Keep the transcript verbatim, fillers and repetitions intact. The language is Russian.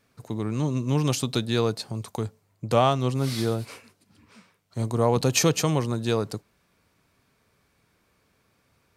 Такой говорю, ну, нужно что-то делать. Он такой, да, нужно делать. Я говорю, а вот а что, что можно делать?